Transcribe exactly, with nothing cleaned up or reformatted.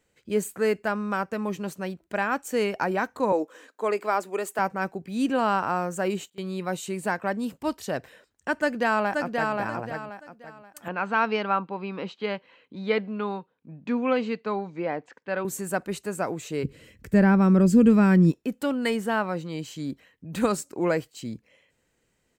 jestli tam máte možnost najít práci a jakou, kolik vás bude stát nákup jídla a zajištění vašich základních potřeb a tak dále a tak dále a tak dále. A, tak. a na závěr vám povím ještě jednu důležitou věc, kterou si zapište za uši, která vám rozhodování i to nejzávažnější dost ulehčí.